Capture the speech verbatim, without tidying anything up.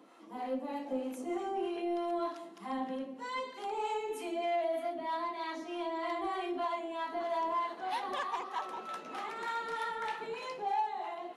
Happy birthday to you. Happy birthday, dear Isabella. Now she ain't anybody after that.